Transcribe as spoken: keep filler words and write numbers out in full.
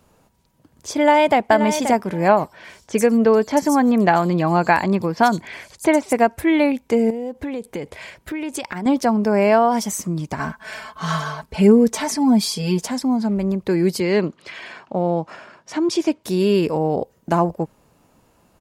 신라의 달밤을 시작으로요. 지금도 차승원님 나오는 영화가 아니고선 스트레스가 풀릴 듯 풀릴 듯 풀리지 않을 정도예요 하셨습니다. 아, 배우 차승원 씨, 차승원 선배님 또 요즘 어 삼시세끼 어 나오고